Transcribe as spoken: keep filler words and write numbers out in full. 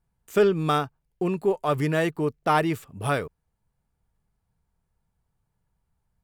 फिल्ममा उनको अभिनयको तारिफ भयो।